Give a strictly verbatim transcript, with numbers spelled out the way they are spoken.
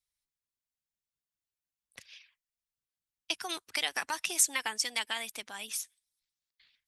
Es como, creo, capaz que es una canción de acá, de este país.